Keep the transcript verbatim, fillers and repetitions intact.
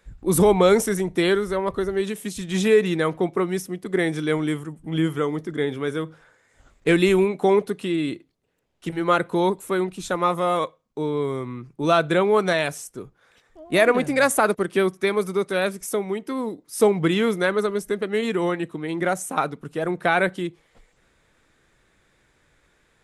os romances inteiros é uma coisa meio difícil de digerir, né? É um compromisso muito grande ler um livro, um livrão muito grande. Mas eu, eu li um conto que, que me marcou, que foi um que chamava o, o Ladrão Honesto. E era muito Olha. engraçado, porque os temas do Dostoiévski são muito sombrios, né? Mas ao mesmo tempo é meio irônico, meio engraçado, porque era um cara que